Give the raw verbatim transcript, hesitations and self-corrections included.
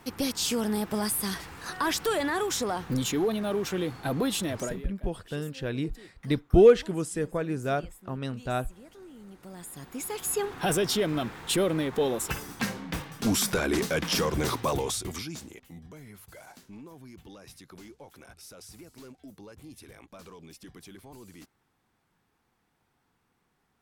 Опять черная полоса. А что я нарушила? Ничего не нарушили. Обычная проверка. Sempre importante ali, depois que você equalizar, aumentar. А зачем нам черные полосы? Устали от черных полос в жизни? бэ эф ка. Новые пластиковые окна со светлым уплотнителем. Подробности по телефону двести.